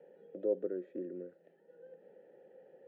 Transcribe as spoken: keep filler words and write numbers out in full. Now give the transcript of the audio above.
добрые фильмы